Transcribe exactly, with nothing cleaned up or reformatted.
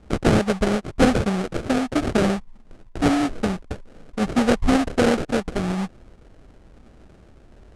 Saturday, twenty-eight, twenty-four, twenty-six, if you attend Thursday,